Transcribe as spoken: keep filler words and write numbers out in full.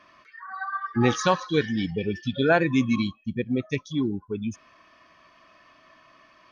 Nel software libero il titolare dei diritti permette a chiunque di usare